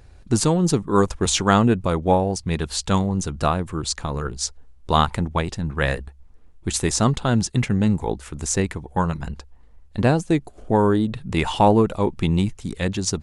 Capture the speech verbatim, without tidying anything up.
The zones of earth were surrounded by walls made of stones of diverse colors, black and white and red, which they sometimes intermingled for the sake of ornament, and as they quarried, they hollowed out beneath the edges of